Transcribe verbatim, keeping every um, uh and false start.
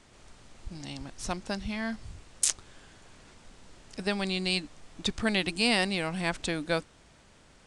Name it something here. And then when you need to print it again, you don't have to go